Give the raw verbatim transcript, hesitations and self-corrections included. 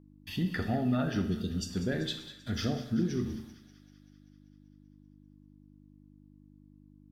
fit grand hommage au botaniste belge Jean Le Joly.